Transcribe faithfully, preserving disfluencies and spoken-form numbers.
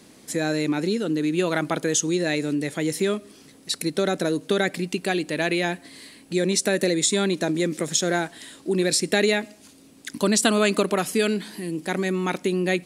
ciudad de Madrid, donde vivió gran parte de su vida y donde falleció, escritora, traductora, crítica literaria, guionista de televisión y también profesora universitaria. Con esta nueva incorporación, Carmen Martín Gaite